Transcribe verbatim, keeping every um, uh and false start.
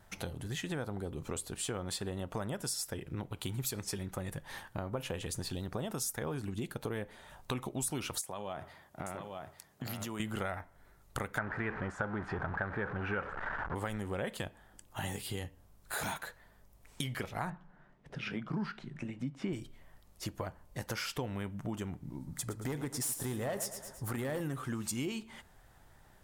что в две тысячи девятом году просто все население планеты состоит, ну, окей, не все население планеты, большая часть населения планеты состояла из людей, которые, только услышав слова, слова видеоигра про конкретные события, там, конкретных жертв войны в Ираке, они такие, как? Игра? Это же игрушки для детей. Типа, это что, мы будем типа, бегать и стрелять в реальных людей?